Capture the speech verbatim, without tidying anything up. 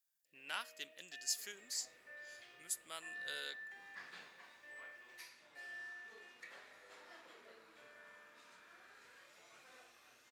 nach dem Ende des Films müsste man äh,